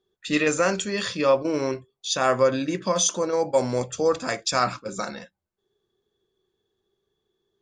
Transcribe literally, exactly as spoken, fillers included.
پیرزن توی خیابون شلوار لی پاش کنه و با موتور تک چرخ بزنه.